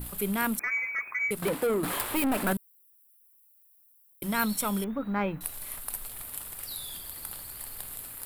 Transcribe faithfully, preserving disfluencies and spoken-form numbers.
ở Việt Nam nghiệp điện tử, vi mạch bán Việt Nam trong lĩnh vực này.